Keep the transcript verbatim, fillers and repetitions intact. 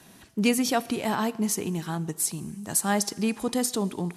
die sich auf die Ereignisse in Iran beziehen. Das heißt, die Proteste und